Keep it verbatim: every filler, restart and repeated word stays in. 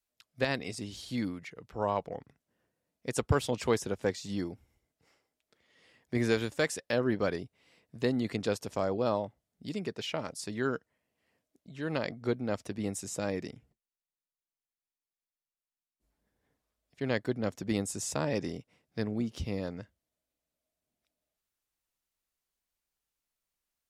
that is a huge problem. It's a personal choice that affects you. Because if it affects everybody, then you can justify, well, you didn't get the shot, so you're you're not good enough to be in society. If you're not good enough to be in society, then we can